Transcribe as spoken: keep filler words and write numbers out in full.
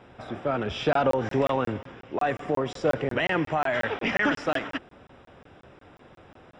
We found a shadow-dwelling life force sucking vampire parasite.